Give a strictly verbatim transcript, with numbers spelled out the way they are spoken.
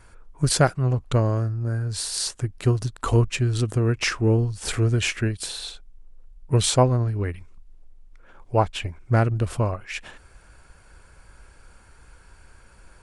who sat and looked on as the gilded coaches of the rich rolled through the streets, were sullenly waiting, watching Madame Defarge